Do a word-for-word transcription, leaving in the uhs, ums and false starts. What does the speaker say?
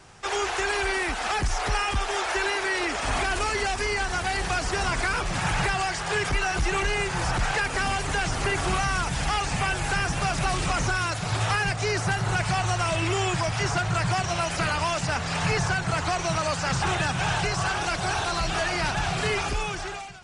Montilivi! Exclama Montilivi! Que no hi havia d'haver invasió de camp! Que ho expliquin els gironins, que acaben d'esmicolar els fantasmes del passat! Ara qui se'n recorda del Lugo? Qui se'n recorda del Saragossa? Qui se'n recorda de l'Osasuna? Qui se'n recorda de l'Almeria? Ningú!